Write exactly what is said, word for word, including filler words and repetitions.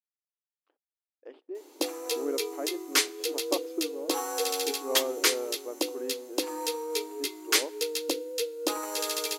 Echt nicht? Nur das peinlichste, was ich mal hatte, war, ich war äh, beim Kollegen in Wiesdorf.